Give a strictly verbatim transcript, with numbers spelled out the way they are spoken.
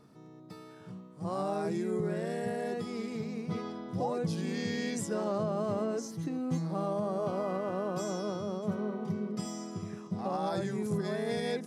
Are you ready for Jesus to come? Are you faithful